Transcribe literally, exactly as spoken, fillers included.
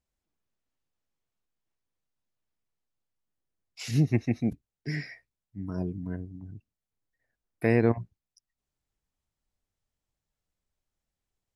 Mal, mal, mal. Pero